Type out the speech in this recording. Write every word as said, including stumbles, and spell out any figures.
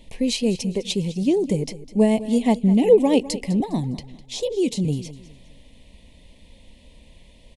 Appreciating that she had yielded where he had no right to command, she mutinied.